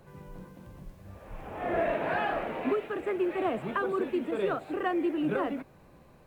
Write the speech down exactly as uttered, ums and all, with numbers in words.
vuit per cent d'interès, amortització, rendibilitat.